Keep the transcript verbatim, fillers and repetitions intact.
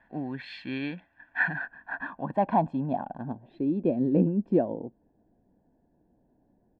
五十，我再看几秒了，十一点零九。